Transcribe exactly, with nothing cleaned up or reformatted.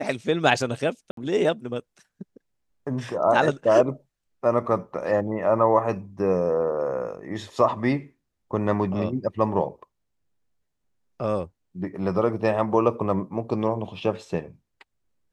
الفيلم عشان اخاف؟ طب ليه يا ابني ما انت ع- تعالى. انت عارف، انا كنت يعني انا واحد آه، يوسف صاحبي، كنا اه. مدمنين افلام رعب. اه. ب- لدرجه يعني بقول لك كنا ممكن نروح نخشها في السينما.